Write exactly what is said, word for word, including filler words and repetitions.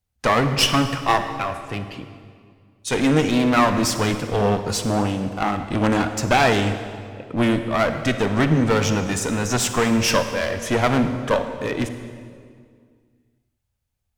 Don't chunk up our thinking. So in the email this week or this morning, um, it went out today, we uh, did the written version of this, and there's a screenshot there. If you haven't got, if